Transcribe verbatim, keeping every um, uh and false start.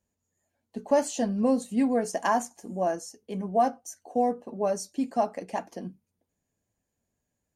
The question most viewers asked was, in what corps was Peacock a captain?